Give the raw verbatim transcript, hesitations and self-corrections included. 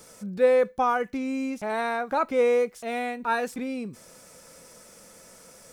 Birthday parties have cupcakes and ice cream.